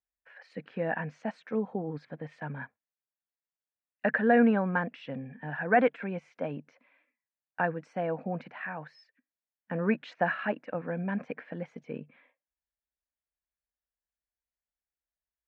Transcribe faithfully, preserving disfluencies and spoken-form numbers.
secure ancestral halls for the summer. A colonial mansion, a hereditary estate, I would say a haunted house, and reach the height of romantic felicity.